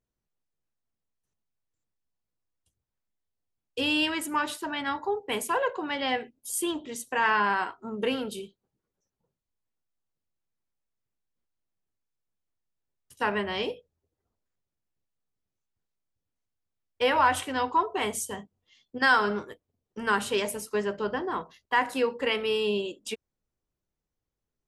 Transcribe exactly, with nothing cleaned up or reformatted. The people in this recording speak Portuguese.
E o esmalte também não compensa. Olha como ele é simples para um brinde. Tá vendo aí? Eu acho que não compensa. Não, eu não, não achei essas coisas todas, não. Tá aqui o creme de